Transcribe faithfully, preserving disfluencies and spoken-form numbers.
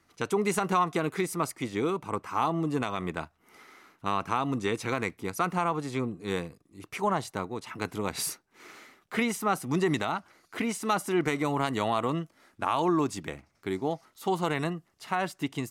자, 쫑디 산타와 함께하는 크리스마스 퀴즈 바로 다음 문제 나갑니다. 아, 다음 문제 제가 낼게요. 산타 할아버지 지금 예, 피곤하시다고 잠깐 들어가셨어. 크리스마스 문제입니다. 크리스마스를 배경으로 한 영화론 나홀로 집에 그리고 소설에는 찰스 디킨스